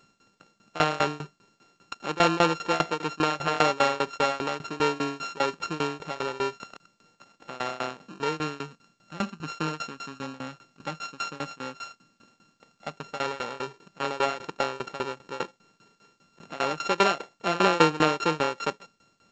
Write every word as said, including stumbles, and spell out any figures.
Um, I got another graphic. It's not horror. It's a nineteen eighties like teen comedy. Uh, maybe I don't think the Sorceress is in there. That's the Sorceress. I have to find that one. I don't know why I put that on the cover, but uh, let's check it out. I don't even know what's in there except